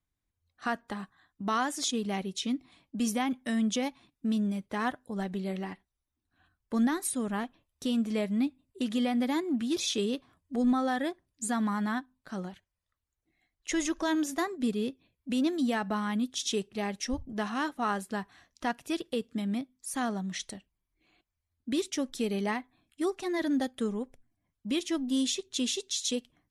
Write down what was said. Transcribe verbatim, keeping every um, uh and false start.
Hatta bazı şeyler için bizden önce minnettar olabilirler. Bundan sonra kendilerini ilgilendiren bir şeyi bulmaları zamana kalır. Çocuklarımızdan biri benim yabani çiçekler çok daha fazla takdir etmemi sağlamıştır. Birçok kereler yol kenarında durup birçok değişik çeşit çiçek